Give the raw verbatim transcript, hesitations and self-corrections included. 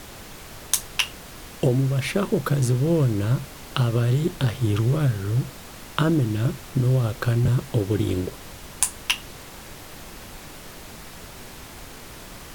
omubashahokazi boona abari ah'irwariro Amina n'owakana oburingwa.